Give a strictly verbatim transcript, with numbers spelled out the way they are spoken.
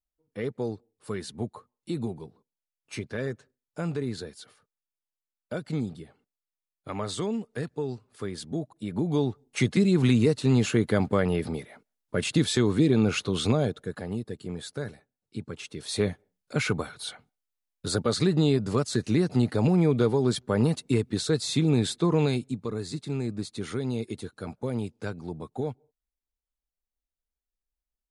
Apple, Facebook и Google. Читает Андрей Зайцев. О книге. Amazon, Apple, Facebook и Google — четыре влиятельнейшие компании в мире. Почти все уверены, что знают, как они такими стали, и почти все ошибаются. За последние двадцать лет никому не удавалось понять и описать сильные стороны и поразительные достижения этих компаний так глубоко,